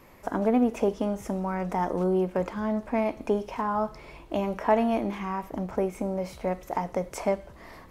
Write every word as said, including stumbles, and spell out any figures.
So I'm going to be taking some more of that Louis Vuitton print decal and cutting it in half and placing the strips at the tip